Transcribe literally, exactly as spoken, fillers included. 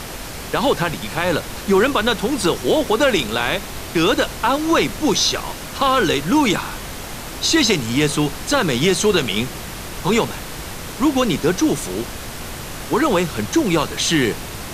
然后他离开了，有人把那童子活活的领来，得的安慰不小。哈利路亚！谢谢你，耶稣，赞美耶稣的名。朋友们，如果你得祝福，我认为很重要的是，